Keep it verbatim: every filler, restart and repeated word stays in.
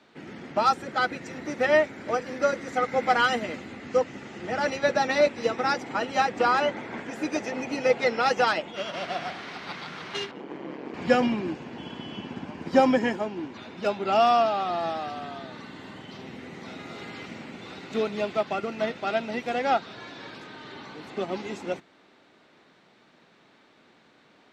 बात से काफी चिंतित है और इंदौर की सड़कों पर आए हैं। तो मेरा निवेदन है कि यमराज खाली हाथ जाए, किसी की जिंदगी लेके ना जाए। यम यम है हम, यमराज। जो नियम का पालन नहीं पालन नहीं करेगा उसको हम इस